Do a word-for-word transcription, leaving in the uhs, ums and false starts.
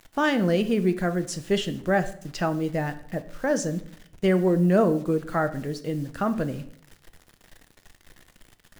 Finally, he recovered sufficient breath to tell me that, at present, there were no good carpenters in the company.